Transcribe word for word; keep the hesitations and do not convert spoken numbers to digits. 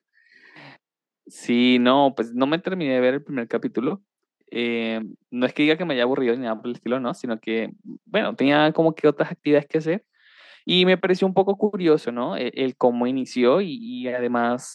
Sí, no, pues no me terminé de ver el primer capítulo. Eh, no es que diga que me haya aburrido ni nada por el estilo, no, sino que, bueno, tenía como que otras actividades que hacer y me pareció un poco curioso, ¿no? El, el cómo inició y, y además